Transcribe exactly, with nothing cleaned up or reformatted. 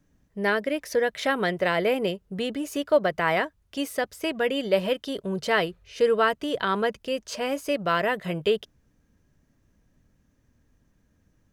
नागरिक सुरक्षा मंत्रालय ने बीबीसी को बताया कि सबसे बड़ी लहर की ऊंचाई शुरुआती आमद के छह से बारह घंटे की